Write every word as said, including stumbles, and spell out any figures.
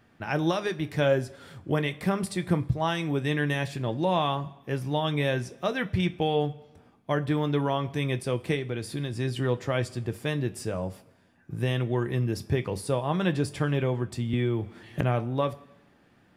I love it because when it comes to complying with international law, as long as other people are doing the wrong thing, it's okay. But as soon as Israel tries to defend itself, then we're in this pickle. So I'm going to just turn it over to you, and I'd love